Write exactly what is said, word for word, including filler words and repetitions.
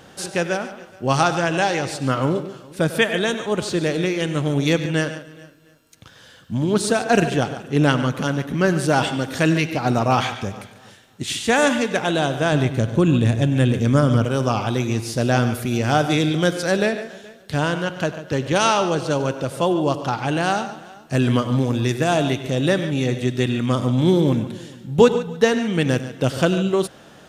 كذا وهذا لا يصنع. ففعلا أرسل إلي أنه يا ابن موسى ارجع إلى مكانك، من زاحمك، خليك على راحتك. الشاهد على ذلك كله أن الإمام الرضا عليه السلام في هذه المسألة كان قد تجاوز وتفوق على المأمون، لذلك لم يجد المأمون بدا من التخلص